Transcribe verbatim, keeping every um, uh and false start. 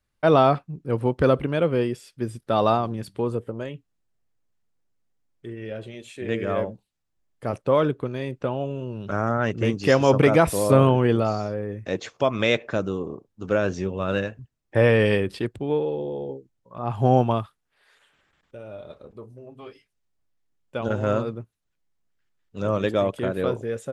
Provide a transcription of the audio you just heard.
Vai lá, eu vou pela primeira vez visitar lá, a minha esposa também. E a gente é Legal. católico, né? Então, Ah, meio entendi. que é Vocês uma são obrigação ir lá. católicos. É, É tipo a Meca do, do Brasil lá, né? é tipo a Roma da- do mundo aí. Aham. Então, a Não, gente tem legal, que cara. Eu, fazer essa